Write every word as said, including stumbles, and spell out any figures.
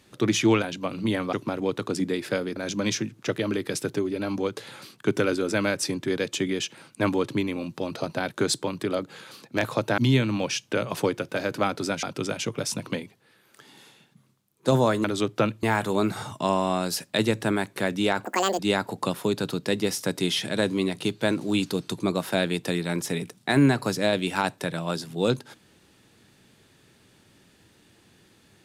is jólásban milyen várok már voltak az idei felvételásban is, hogy csak emlékeztető, ugye nem volt kötelező az emelt szintű érettség, és nem volt minimum ponthatár központilag meghatár. Mi jön most a folytatás, tehát változás, változások lesznek még? Tavaly nyáron az egyetemekkel, diákokkal, diákokkal folytatott egyeztetés eredményeképpen újítottuk meg a felvételi rendszerét. Ennek az elvi háttere az volt,